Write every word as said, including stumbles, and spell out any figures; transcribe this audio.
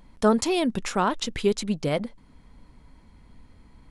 Dante and Petrarch appear to be dead.